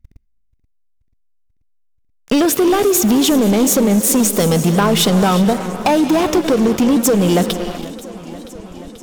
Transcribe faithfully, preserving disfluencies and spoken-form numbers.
Lo Stellaris Vision Enhancement System di Bausch and Lomb è ideato per l'utilizzo nella